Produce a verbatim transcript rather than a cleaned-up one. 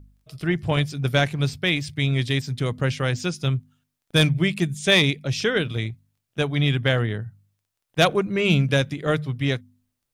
the three points in the vacuum of space being adjacent to a pressurized system, then we could say assuredly that we need a barrier. That would mean that the Earth would be a